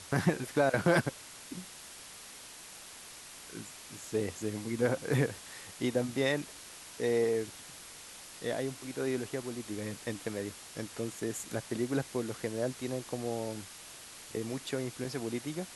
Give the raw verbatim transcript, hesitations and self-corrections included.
Claro. Sí, sí, un poquito. Y también eh, eh, hay un poquito de ideología política en- entre medio. Entonces, las películas por lo general tienen como eh, mucha influencia política.